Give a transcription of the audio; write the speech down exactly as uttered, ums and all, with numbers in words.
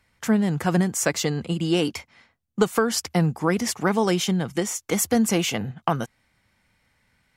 Doctrine and Covenants, Section eighty-eight, the first and greatest revelation of this dispensation on the